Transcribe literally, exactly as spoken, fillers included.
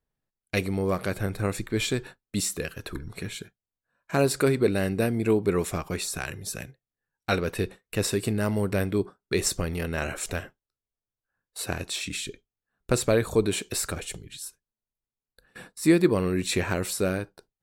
اگه موقتاً ترافیک بشه بیست دقیقه طول میکشه. هر از گاهی به لندن میره و به رفقاش سر میزنه. البته کسایی که نمردند و به اسپانیا نرفتن. ساعت شیشه. پس برای خودش اسکاچ میریزه. زیادی با نوریچی حرف زد.